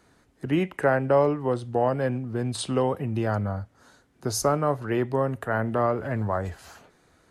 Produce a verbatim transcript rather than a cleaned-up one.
Reed Crandall was born in Winslow, Indiana, the son of Rayburn Crandall and wife.